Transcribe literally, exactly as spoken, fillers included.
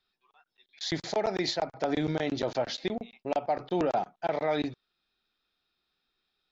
Si fóra dissabte, diumenge o festiu, l'apertura es realitzaria.